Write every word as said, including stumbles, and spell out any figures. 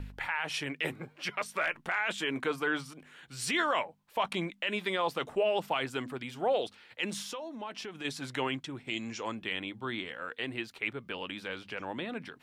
passion and just that passion, because there's zero fucking anything else that qualifies them for these roles. And so much of this is going to hinge on Danny Briere and his capabilities as general manager.